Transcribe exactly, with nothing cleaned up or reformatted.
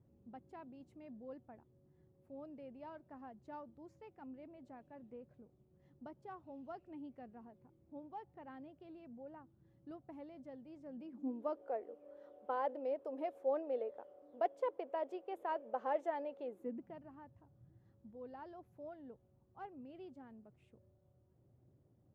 बच्चा बीच में बोल पड़ा, फ़ोन दे दिया और कहा, जाओ दूसरे कमरे में जाकर देख लो। बच्चा होमवर्क नहीं कर रहा था। होमवर्क कराने के लिए बोला, लो पहले जल्दी जल्दी होमवर्क कर लो, बाद में तुम्हें फ़ोन मिलेगा। बच्चा पिताजी के साथ बाहर जाने की जिद कर रहा था। बोला, लो फ़ोन लो और मेरी जान बख्शो।